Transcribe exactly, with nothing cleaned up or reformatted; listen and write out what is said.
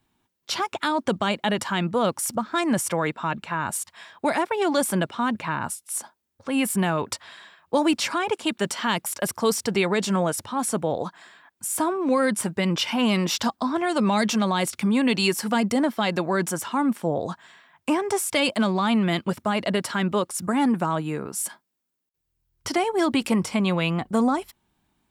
Check out the Bite at a Time Books Behind the Story podcast, wherever you listen to podcasts. Please note, while we try to keep the text as close to the original as possible, some words have been changed to honor the marginalized communities who've identified the words as harmful, and to stay in alignment with Bite at a Time Books' brand values. Today we'll be continuing the life